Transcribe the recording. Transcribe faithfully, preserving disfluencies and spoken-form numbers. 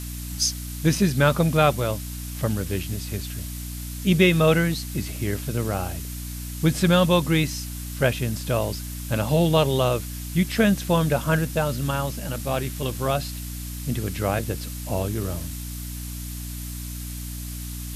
This is Malcolm Gladwell from Revisionist History. eBay Motors is here for the ride. With some elbow grease, fresh installs, and a whole lot of love, you transformed one hundred thousand miles and a body full of rust into a drive that's all your own.